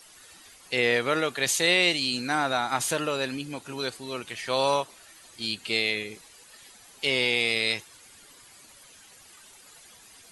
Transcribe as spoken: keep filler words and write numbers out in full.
eh, verlo crecer y nada, hacerlo del mismo club de fútbol que yo y que... Eh,